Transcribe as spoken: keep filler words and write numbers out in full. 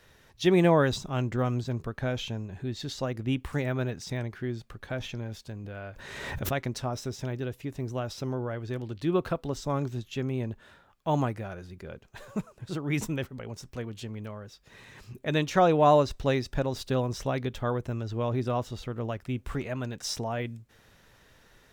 Jimmy Norris on drums and percussion, who's just like the preeminent Santa Cruz percussionist. And uh, if I can toss this in, I did a few things last summer where I was able to do a couple of songs with Jimmy, and oh my God, is he good. There's a reason everybody wants to play with Jimmy Norris. And then Charlie Wallace plays pedal steel and slide guitar with him as well. He's also sort of like the preeminent slide